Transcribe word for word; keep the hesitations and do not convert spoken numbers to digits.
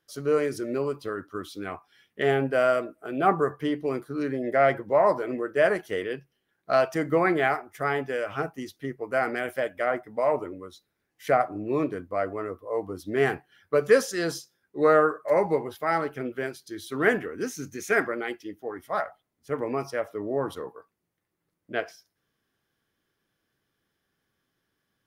civilians and military personnel. And uh, a number of people, including Guy Gabaldon, were dedicated uh, to going out and trying to hunt these people down. Matter of fact, Guy Gabaldon was shot and wounded by one of Oba's men. But this is where Oba was finally convinced to surrender. This is December nineteen forty-five, several months after the war's over. Next.